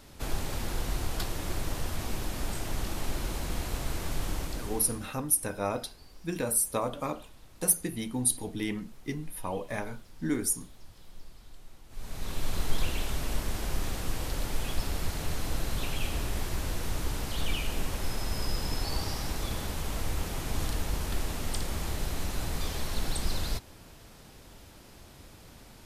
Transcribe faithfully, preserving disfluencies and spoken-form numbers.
Groß im Hamsterrad will das Start-up das Bewegungsproblem in V R lösen.